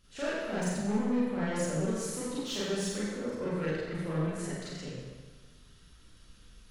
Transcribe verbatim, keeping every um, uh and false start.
Short crust normally requires a little sifted sugar sprinkled over it before mixing it to tea.